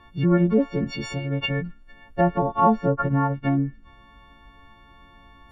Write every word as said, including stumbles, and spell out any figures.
You were in distance, you say, Richard. Bethel also could not have been.